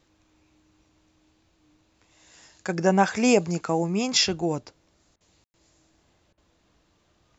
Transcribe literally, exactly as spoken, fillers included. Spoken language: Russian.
когда нахлебника уменьши год